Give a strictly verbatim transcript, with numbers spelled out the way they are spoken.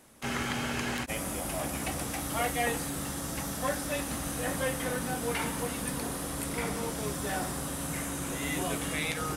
Thank you so much. Alright guys, first thing, everybody's got to remember what you, what you do before the roll goes down. The, the fader.